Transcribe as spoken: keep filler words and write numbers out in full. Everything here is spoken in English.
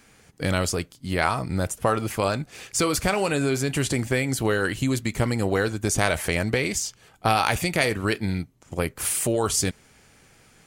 And I was like, yeah, and that's part of the fun. So it was kind of one of those interesting things where he was becoming aware that this had a fan base. Uh, I think I had written like four